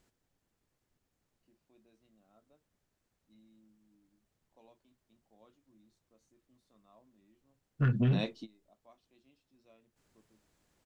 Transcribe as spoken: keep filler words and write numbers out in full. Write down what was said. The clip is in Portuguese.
que foi desenhada e coloca em, em código isso para ser funcional mesmo, uhum. né? Que a parte que a gente design